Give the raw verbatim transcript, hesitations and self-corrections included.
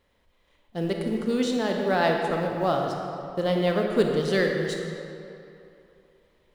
And the conclusion I derived from it was that I never could desert Mister